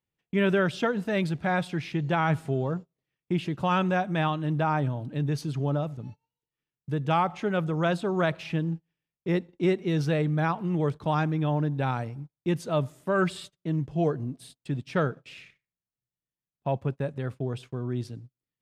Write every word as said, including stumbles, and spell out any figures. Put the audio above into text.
You know, there are certain things a pastor should die for. He should climb that mountain and die on, and this is one of them. The doctrine of the resurrection, it, it is a mountain worth climbing on and dying. It's of first importance to the church. Paul put that there for us for a reason.